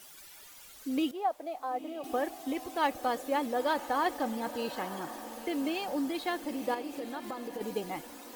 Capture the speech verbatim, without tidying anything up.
मिगी अपने आर्डरें उप्पर फ्लिपकार्ट पासेआ लगातार कमियां पेश आइयां ते में उं'दे शा खरीदारी करना बंद करी देना ऐ।